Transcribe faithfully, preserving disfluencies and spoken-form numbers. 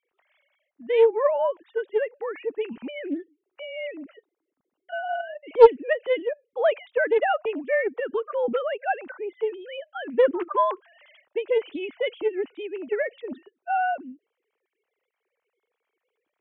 They were also like worshiping him, and uh, his message like started out being very biblical, but like got increasingly unbiblical because he said he was receiving directions um,